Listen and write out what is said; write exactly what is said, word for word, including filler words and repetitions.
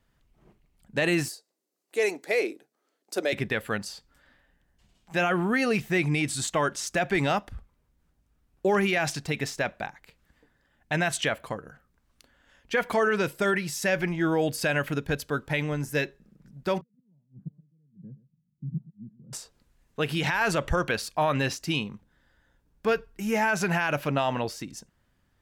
that is getting paid to make a difference, that I really think needs to start stepping up, or he has to take a step back. And that's Jeff Carter. Jeff Carter, the thirty-seven-year-old center for the Pittsburgh Penguins that don't... Like, he has a purpose on this team, but he hasn't had a phenomenal season.